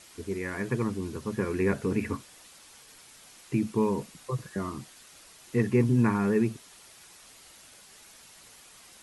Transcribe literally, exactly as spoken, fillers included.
que quería el reconocimiento facial obligatorio. Tipo, o sea, es que nada de